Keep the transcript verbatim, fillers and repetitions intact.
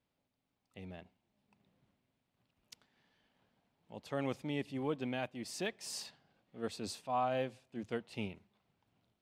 Amen. Well, turn with me, if you would, to Matthew six, verses five through thirteen.